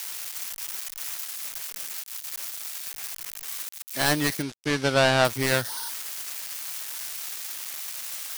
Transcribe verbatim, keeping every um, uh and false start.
And you can see that I have here